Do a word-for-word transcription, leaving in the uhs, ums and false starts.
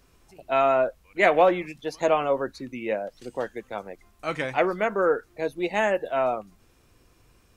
uh, yeah, while you just head on over to the uh, to the Quark VidComic. Okay. I remember because we had um,